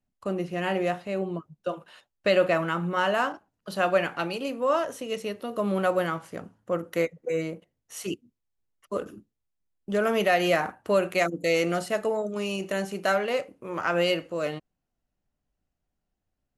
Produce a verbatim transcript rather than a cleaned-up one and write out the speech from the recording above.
condiciona el viaje un montón. Pero que a unas malas, o sea, bueno, a mí Lisboa sigue siendo como una buena opción, porque eh, sí, por- yo lo miraría, porque aunque no sea como muy transitable, mm, a ver, pues